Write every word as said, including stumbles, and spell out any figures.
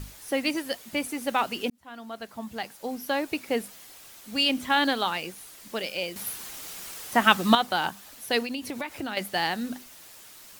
So this is this is about the internal mother complex also, because we internalize what it is to have a mother. So we need to recognize them